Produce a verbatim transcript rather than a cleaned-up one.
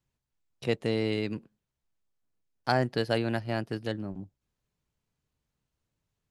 Que te... Ah, entonces hay una G antes del gnomo.